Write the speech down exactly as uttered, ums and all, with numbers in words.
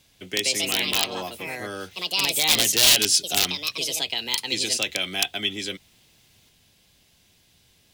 basing my model off of her. her. And my dad, and my dad, is, my dad is, um, he's just like a, ma- I mean, he's, he's just a, like a, ma- I mean, he's a